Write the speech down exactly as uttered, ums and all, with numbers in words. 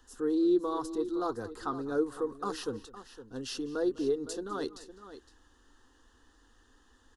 Three-masted lugger coming over from Ushant, and she may be in tonight.